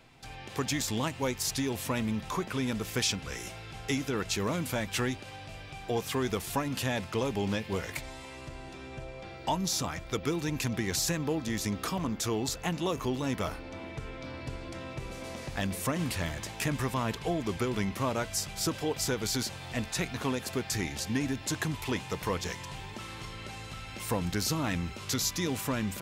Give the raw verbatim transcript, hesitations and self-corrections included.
Produce lightweight steel framing quickly and efficiently, either at your own factory or through the FrameCAD global network. On-site, the building can be assembled using common tools and local labour. And FrameCAD can provide all the building products, support services and technical expertise needed to complete the project. From design to steel frame